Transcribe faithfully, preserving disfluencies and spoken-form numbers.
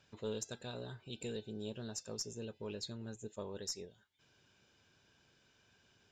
fue destacada y que definieron las causas de la población más desfavorecida.